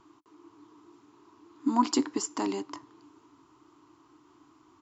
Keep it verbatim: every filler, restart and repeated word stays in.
мультик пистолет